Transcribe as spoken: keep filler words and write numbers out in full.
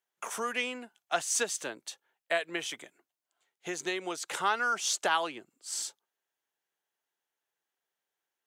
recruiting assistant at Michigan. His name was Connor Stalions.